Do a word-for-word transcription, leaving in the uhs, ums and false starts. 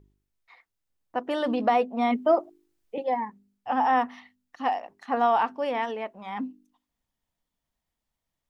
Tapi lebih baiknya itu iya, heeh, ka kalau aku ya lihatnya